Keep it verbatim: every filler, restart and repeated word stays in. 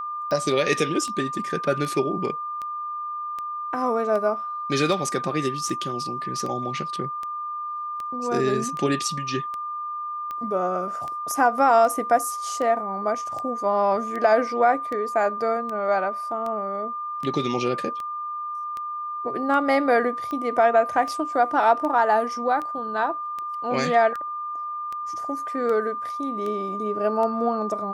Ah, c'est vrai. Et t'aimes bien aussi payer tes crêpes à neuf euros, bah. Ah ouais, j'adore. Mais j'adore parce qu'à Paris, d'habitude, c'est quinze, donc euh, c'est vraiment moins cher, tu vois. Ouais, bah C'est oui. c'est pour les petits budgets. Bah, fr- ça va, hein, c'est pas si cher, hein, moi je trouve, hein, vu la joie que ça donne euh, à la fin. euh. De quoi, de manger la crêpe? Bon, non, même euh, le prix des parcs d'attractions, tu vois, par rapport à la joie qu'on a en y Ouais. allant, je trouve que le prix, il est, il est vraiment moindre, hein.